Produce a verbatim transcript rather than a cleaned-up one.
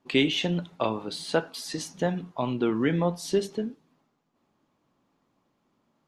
Location of a subsystem on the remote system?